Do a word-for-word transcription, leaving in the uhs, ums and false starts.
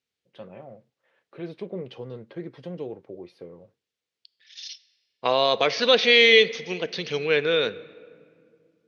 없잖아요. 그래서 조금 저는 되게 부정적으로 보고 있어요. 아, 말씀하신 부분 같은 경우에는